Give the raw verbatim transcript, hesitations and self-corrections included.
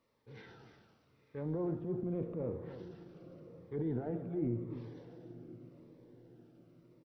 Honorable Chief Minister very rightly